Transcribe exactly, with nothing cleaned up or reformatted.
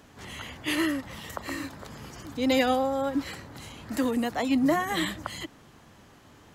Yun na yun. Donut, ayun na.